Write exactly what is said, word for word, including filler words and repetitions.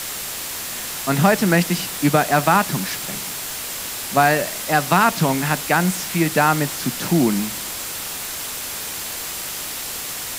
Und heute möchte ich über Erwartung sprechen, weil Erwartung hat ganz viel damit zu tun,